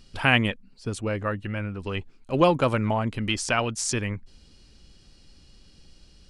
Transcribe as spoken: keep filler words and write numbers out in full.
Hang it, says Weg argumentatively. A well-governed mind can be soured sitting.